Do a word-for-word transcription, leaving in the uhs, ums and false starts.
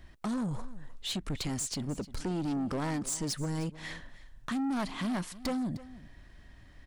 "Oh," she protested with a pleading glance his way, "I'm not half done."